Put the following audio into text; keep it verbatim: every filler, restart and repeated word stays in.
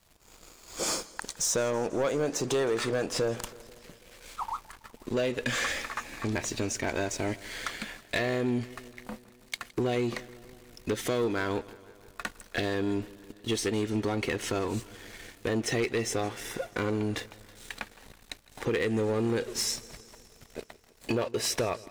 So what you're meant to do is you're meant to lay the message on Skype there, sorry. Um, lay the foam out, um, just an even blanket of foam. Then take this off and put it in the one that's not the stop,